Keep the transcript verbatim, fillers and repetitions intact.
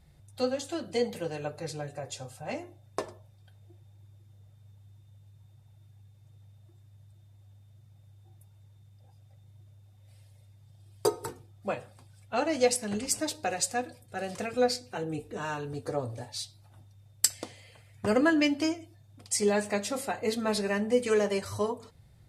Todo esto dentro de lo que es la alcachofa, ¿eh? Bueno, ahora ya están listas para, estar, para entrarlas al, al microondas. Normalmente, si la alcachofa es más grande, yo la dejo